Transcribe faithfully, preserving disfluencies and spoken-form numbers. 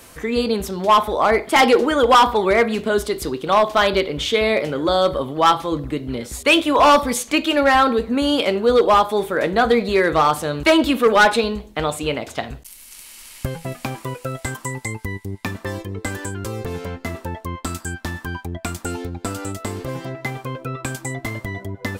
creating some waffle art. Tag it Will It Waffle wherever you post it so we can all find it and share in the love of waffle goodness. Thank you all for sticking around with me and Will It Waffle for another year of awesome. Thank you for watching, and I'll see you next time.